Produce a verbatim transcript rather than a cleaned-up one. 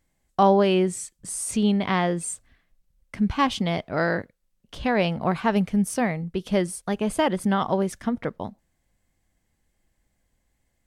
always seen as compassionate or caring or having concern, because like I said, it's not always comfortable.